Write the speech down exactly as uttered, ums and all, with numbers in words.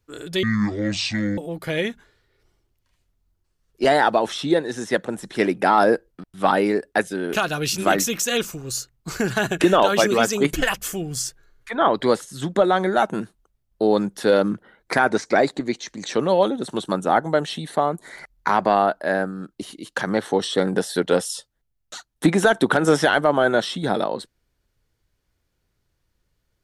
Okay. Ja, ja, aber auf Skiern ist es ja prinzipiell egal, weil, also... Klar, da habe ich einen weil, X X L-Fuß. Genau, da habe ich einen riesigen richtig, Plattfuß. Genau, du hast super lange Latten. Und ähm, klar, das Gleichgewicht spielt schon eine Rolle, das muss man sagen beim Skifahren. Aber ähm, ich, ich kann mir vorstellen, dass du das... Wie gesagt, du kannst das ja einfach mal in der Skihalle aus.